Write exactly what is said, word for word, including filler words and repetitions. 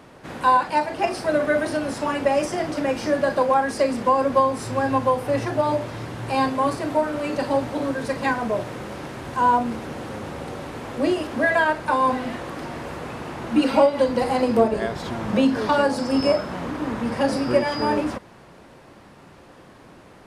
Uh, advocates for the rivers in the Swanee Basin to make sure that the water stays boatable, swimmable, fishable, and most importantly, to hold polluters accountable. Um, we, we're not um, beholden to anybody because we get, because we get our money